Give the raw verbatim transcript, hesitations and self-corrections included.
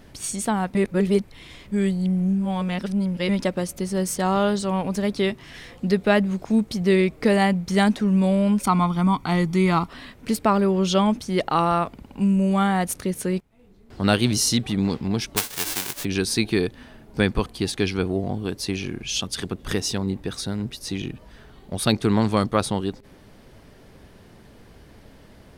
Si ça m'a pas élevé mon mes capacités sociales. Genre, on dirait que de pas être beaucoup puis de connaître bien tout le monde, ça m'a vraiment aidé à plus parler aux gens puis à moins être stressée. On arrive ici puis moi, moi je suis pas stressée. C'est que je sais que peu importe qui est-ce que je vais voir, tu sais, je, je sentirai pas de pression ni de personne. Puis tu sais, on sent que tout le monde va un peu à son rythme.